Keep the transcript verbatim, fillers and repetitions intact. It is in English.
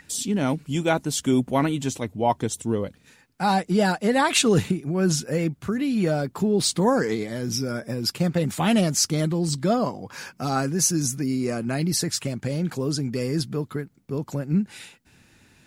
You know, you got the scoop. Why don't you just like walk us through it? Uh, yeah, it actually was a pretty uh, cool story as uh, as campaign finance scandals go. Uh, this is the uh, ninety-six campaign, closing days. Bill Bill Clinton